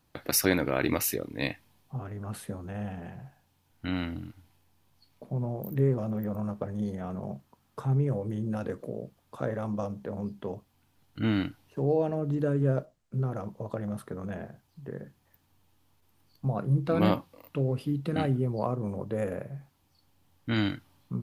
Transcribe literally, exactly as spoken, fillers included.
やっぱそういうのがありますよね。ありますよね。うん。この令和の世の中にあの紙をみんなでこう回覧板って本当うん。昭和の時代やならわかりますけどね。で、まあインターネッまあ、トを引いてうん。ない家もあるので、うん。うん、